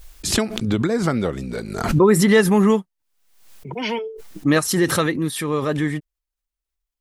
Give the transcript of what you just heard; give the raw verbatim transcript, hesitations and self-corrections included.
Question de Blaise van der Linden. Boris Diliès, bonjour. Bonjour. Merci d'être avec nous sur Radio Judaïsme.